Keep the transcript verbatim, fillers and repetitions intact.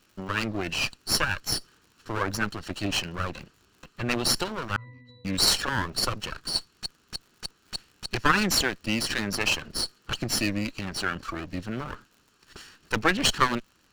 language sets for exemplification writing, and they will still allow you to use strong subjects. If I insert these transitions, I can see the answer improve even more. The British colony